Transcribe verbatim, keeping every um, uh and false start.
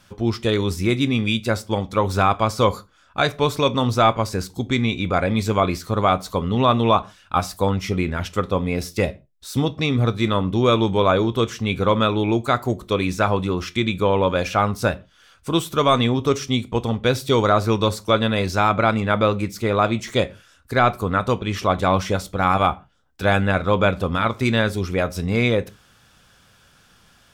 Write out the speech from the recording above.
Púšťajú s jediným víťazstvom v troch zápasoch. Aj v poslednom zápase skupiny iba remizovali s Chorvátskom nula nula a skončili na štvrtom mieste. Smutným hrdinom duelu bol aj útočník Romelu Lukaku, ktorý zahodil štyri gólové šance. Frustrovaný útočník potom pesťou vrazil do sklenenej zábrany na belgickej lavičke. Krátko na to prišla ďalšia správa. Tréner Roberto Martinez už viac nie je